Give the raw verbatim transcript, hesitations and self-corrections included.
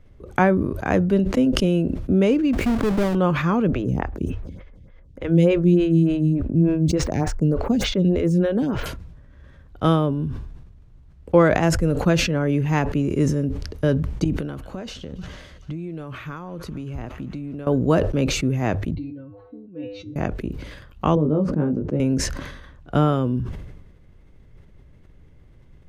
I, I've been thinking maybe people don't know how to be happy. And maybe just asking the question isn't enough. Um, or asking the question, are you happy, isn't a deep enough question. Do you know how to be happy? Do you know what makes you happy? Do you know who makes you happy? All of those kinds of things. Um,